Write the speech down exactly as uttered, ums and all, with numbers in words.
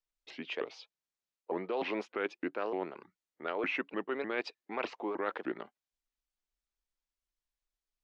Сейчас он должен стать эталоном, на ощупь напоминать морскую раковину.